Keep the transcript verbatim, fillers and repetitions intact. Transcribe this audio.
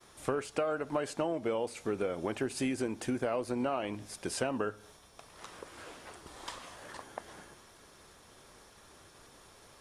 First start of my snowmobiles for the winter season two thousand nine. It's December.